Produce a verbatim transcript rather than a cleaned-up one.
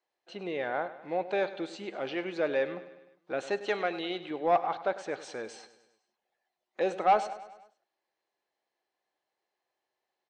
Tinéens montèrent aussi à Jérusalem la septième année du roi Artaxercès. Esdras